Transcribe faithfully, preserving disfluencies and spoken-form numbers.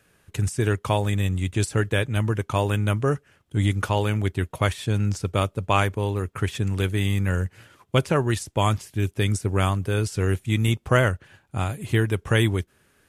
consider calling in. You just heard that number, the call-in number. You can call in with your questions about the Bible or Christian living, or what's our response to things around us, or if you need prayer, uh, here to pray with.